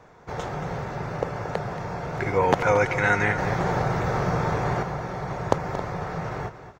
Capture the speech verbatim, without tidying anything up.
Big old pelican on there.